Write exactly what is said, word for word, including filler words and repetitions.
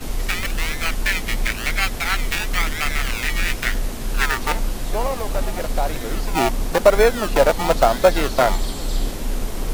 सोलह लोगों की गिरफ्तारी हुई सी ते परवेज मुशर्रफ मसाम का केस सन।